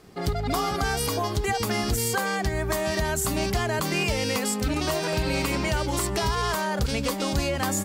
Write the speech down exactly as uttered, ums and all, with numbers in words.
No más ponte a pensar, verás mi cara tienes de venirme a buscar, ni que tuvieras